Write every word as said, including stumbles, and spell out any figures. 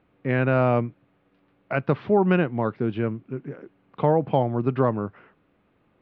And um, at the four-minute mark, though, Jim, Carl Palmer, the drummer,